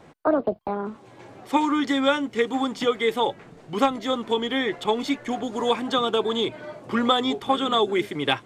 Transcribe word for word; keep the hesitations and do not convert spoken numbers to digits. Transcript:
어렵겠다. 서울을 제외한 대부분 지역에서 무상지원 범위를 정식 교복으로 한정하다 보니 불만이 터져나오고 있습니다.